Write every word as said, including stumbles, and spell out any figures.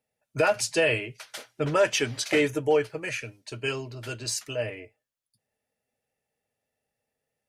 That day, the merchant gave the boy permission to build the display.